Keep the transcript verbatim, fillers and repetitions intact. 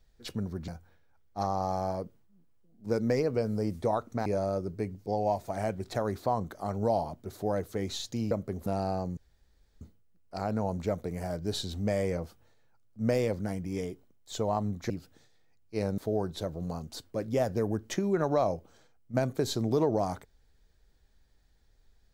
Richmond, Virginia. Uh, that may have been the dark match, uh, the big blow-off I had with Terry Funk on Raw before I faced Steve. Jumping, um, I know I'm jumping ahead. This is May of May of ninety-eight, so I'm in forward several months. But yeah, there were two in a row, Memphis and Little Rock.